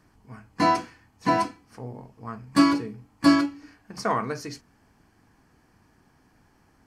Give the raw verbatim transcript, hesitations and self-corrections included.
one, three, four, one, two, and so on. Let's explore.